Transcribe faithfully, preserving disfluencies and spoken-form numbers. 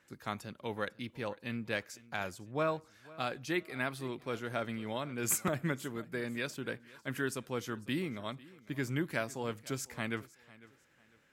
the content over at E P L Index as well. Uh, Jake, an absolute pleasure having you on. And as I mentioned with Dan yesterday, I'm sure it's a pleasure being on because Newcastle have just kind of